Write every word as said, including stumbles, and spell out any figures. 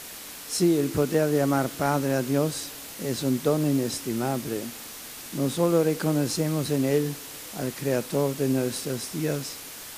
Sí, el poder llamar Padre a Dios es un don inestimable. No solo reconocemos en Él al Creador de nuestros días,